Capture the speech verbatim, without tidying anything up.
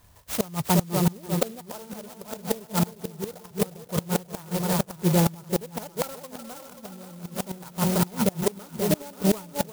selama pandemi banyak orang harus bekerja di kamar tidur ataupun mereka mereka di dalam waktu dekat para pengembang menyediakan apartemen dan rumah dengan uang